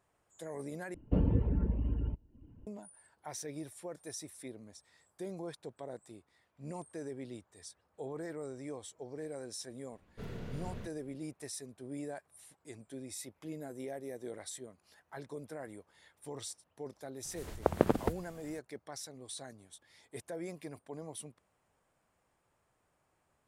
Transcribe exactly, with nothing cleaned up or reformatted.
extraordinaria a seguir fuertes y firmes. Tengo esto para ti, no te debilites, obrero de Dios, obrera del Señor, no te debilites en tu vida, en tu disciplina diaria de oración. Al contrario, fortalecete a una medida que pasan los años. Está bien que nos ponemos un